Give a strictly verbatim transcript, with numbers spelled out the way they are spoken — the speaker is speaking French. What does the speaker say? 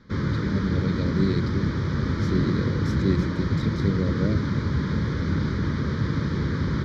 Tout le monde me regardait et tout. C'était très très beau à voir.